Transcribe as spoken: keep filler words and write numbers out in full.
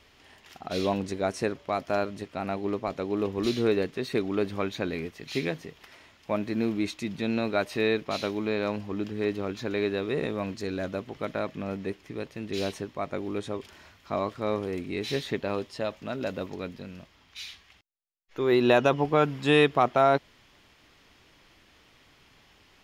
এবং যে গাছের পাতার যে কানাগুলো পাতাগুলো হলুদ হয়ে যাচ্ছে সেগুলো ঝলসা লেগেছে। ঠিক আছে, কন্টিনিউ বৃষ্টির জন্য গাছের পাতাগুলো এরকম হলুদ হয়ে ঝলসা লেগে যাবে। এবং যে লেদা পোকাটা আপনারা দেখতে পাচ্ছেন যে গাছের পাতাগুলো সব খাওয়া খাওয়া হয়ে গিয়েছে, সেটা হচ্ছে আপনার লেদা পোকার জন্য। তো এই লেদা পোকার যে পাতা